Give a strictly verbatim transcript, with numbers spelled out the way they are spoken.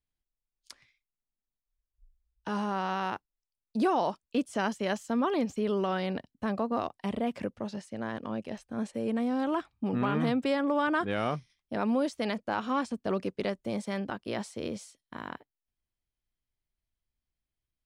Uh, joo, itse asiassa mä olin silloin tämän koko rekryprosessin ajan oikeastaan Seinäjoella mun mm. vanhempien luona. Joo. Ja mä muistin, että haastattelukin pidettiin sen takia siis... Uh,